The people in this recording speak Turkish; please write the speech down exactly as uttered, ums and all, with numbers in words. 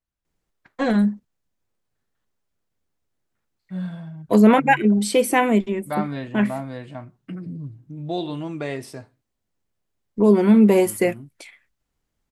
Hı. Ee, O zaman ben bir şey sen Ben veriyorsun. vereceğim, Harf. ben vereceğim. Bolu'nun B'si. Bolu'nun Hı B'si. hı.